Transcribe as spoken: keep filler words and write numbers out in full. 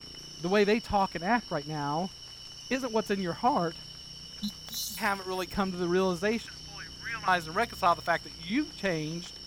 the way they talk and act right now isn't what's in your heart, you haven't really come to the realization, fully realize and reconcile the fact that you've changed